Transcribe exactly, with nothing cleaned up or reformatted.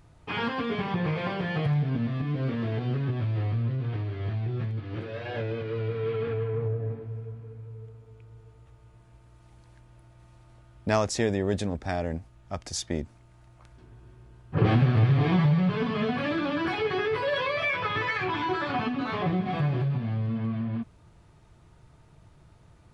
Now let's hear the original pattern up to speed.